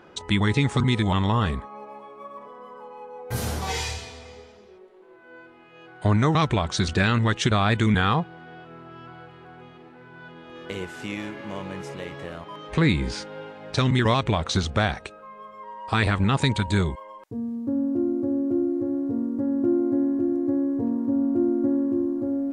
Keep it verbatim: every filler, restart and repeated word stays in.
Be waiting for me to online. Oh no, Roblox is down. What should I do now? A few moments later. Please, tell me Roblox is back. I have nothing to do.